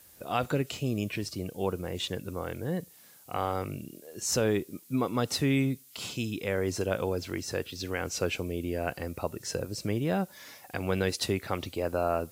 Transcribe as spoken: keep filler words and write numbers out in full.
I've got a keen interest in automation at the moment. Um, so my, my two key areas that I always research is around social media and public service media. And when those two come together,